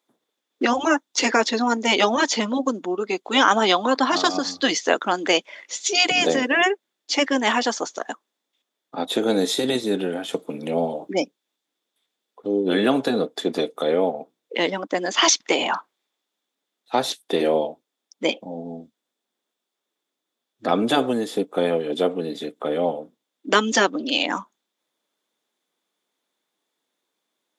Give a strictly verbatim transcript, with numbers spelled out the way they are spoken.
영화 제가 죄송한데 영화 제목은 모르겠고요. 아마 영화도 하셨을 아. 수도 있어요. 그런데 시리즈를 네. 최근에 하셨었어요. 아 최근에 시리즈를 하셨군요. 네. 그 연령대는 어떻게 될까요? 연령대는 사십 대예요. 사십 대요? 네. 어. 남자분이실까요? 여자분이실까요? 남자분이에요.